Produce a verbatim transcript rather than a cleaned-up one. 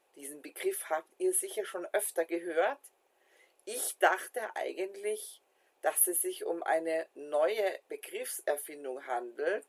Diesen Begriff habt ihr sicher schon öfter gehört. Ich dachte eigentlich, dass es sich um eine neue Begriffserfindung handelt,